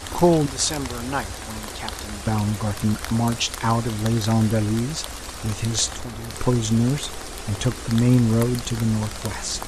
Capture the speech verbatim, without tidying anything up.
cold December night when Captain Baumgarten marched out of Les Andelys with his twenty prisoners and took the main road to the northwest.